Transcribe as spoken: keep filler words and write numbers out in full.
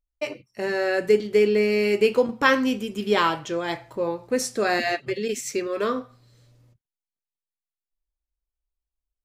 eh, del- delle- dei compagni di, di viaggio, ecco, questo è bellissimo, no?